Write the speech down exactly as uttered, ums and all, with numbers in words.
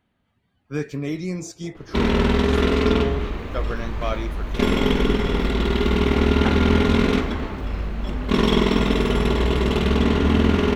The Canadian Ski Patrol is the patrol governing body for Canada.